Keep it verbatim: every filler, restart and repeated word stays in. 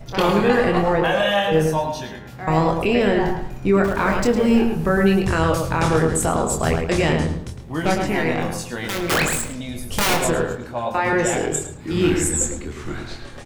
stronger and more addictive. Salt and sugar. All, and you are actively burning out aberrant cells, like, again, We're bacteria, fungus, cancer, viruses, yeasts.